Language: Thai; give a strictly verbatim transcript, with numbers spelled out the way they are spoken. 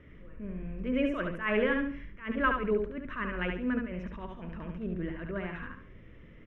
จริงๆสนใจเรื่องการที่เราไปดูพืชพันธุ์อะไรที่มันเป็นเฉพาะของท้องถิ่นอยู่แล้วด้วยอะค่ะ